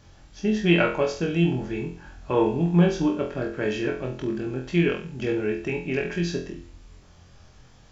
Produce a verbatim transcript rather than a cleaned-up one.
Since we are constantly moving, our movements would apply pressure onto the material, generating electricity.